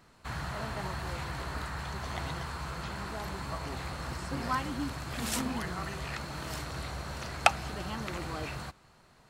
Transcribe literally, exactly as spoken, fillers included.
So why did he continue? So the hammer was like...